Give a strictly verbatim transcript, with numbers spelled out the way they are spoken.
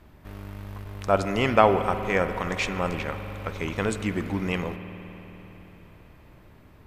That is the name that will appear on the connection manager. Okay, you can just give a good name of